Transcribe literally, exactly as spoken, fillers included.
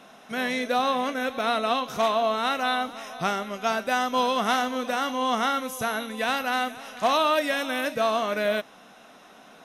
میدان بلا خواهرم، هم قدم و هم دم و هم سنگرم، آینه داره